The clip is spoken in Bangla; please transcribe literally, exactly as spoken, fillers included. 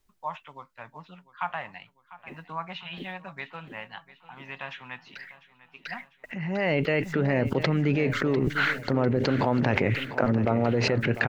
কষ্ট করতে হয়, প্রচুর খাটায় নাই, কিন্তু তোমাকে সেই হিসেবে তো বেতন দেয় না, আমি যেটা শুনেছি, ঠিক না? হ্যাঁ, এটা একটু, হ্যাঁ প্রথম দিকে একটু তোমার বেতন কম থাকে, কারণ বাংলাদেশের